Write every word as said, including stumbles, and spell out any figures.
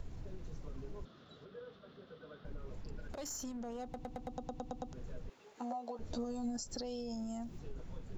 спасибо, я могут твое настроение.